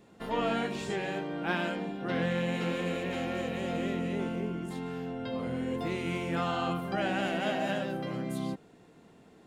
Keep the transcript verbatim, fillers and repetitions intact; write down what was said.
Worship and praise, worthy of reverence.